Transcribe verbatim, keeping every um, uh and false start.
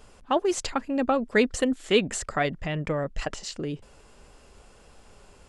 Always talking about grapes and figs, cried Pandora pettishly.